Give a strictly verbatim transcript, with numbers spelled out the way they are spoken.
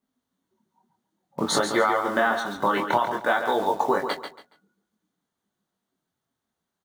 Looks like you're out of the masses, buddy. Pop it back over quick.